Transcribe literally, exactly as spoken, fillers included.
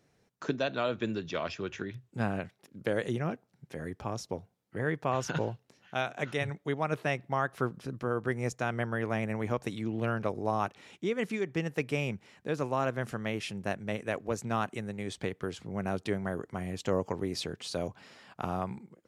Could that not have been the Joshua Tree? Uh, very, you know what? Very possible. Very possible. Uh, again, we want to thank Mark for, for bringing us down memory lane, and we hope that you learned a lot. Even if you had been at the game, there's a lot of information that may that was not in the newspapers when I was doing my my historical research. So um,